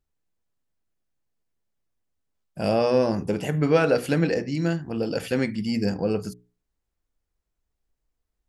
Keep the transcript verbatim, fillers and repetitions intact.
اه، انت بتحب بقى الافلام القديمة ولا الافلام الجديدة ولا بتت...